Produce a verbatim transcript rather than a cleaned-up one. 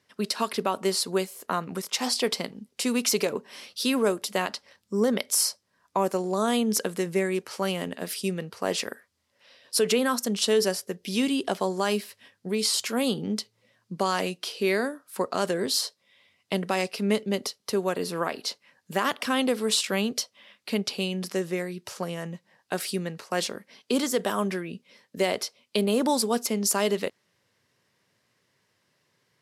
We talked about this with um, with Chesterton two weeks ago. He wrote that limits are the lines of the very plan of human pleasure. So Jane Austen shows us the beauty of a life restrained by care for others and by a commitment to what is right. That kind of restraint contains the very plan of human pleasure. It is a boundary that enables what's inside of it.